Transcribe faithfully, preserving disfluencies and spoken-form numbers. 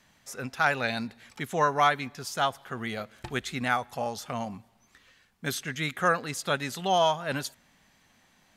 and Thailand before arriving to South Korea, which he now calls home. Mister Ji currently studies law and is